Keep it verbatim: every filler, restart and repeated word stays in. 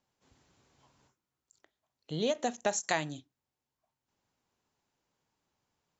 лето в тоскане